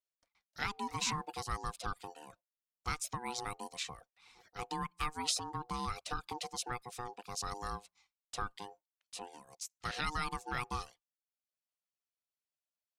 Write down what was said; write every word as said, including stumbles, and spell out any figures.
I do the show because I love talking to you. That's the reason I do the show. I do it every single day. I talk into this microphone because I love talking to you. It's the highlight of my day.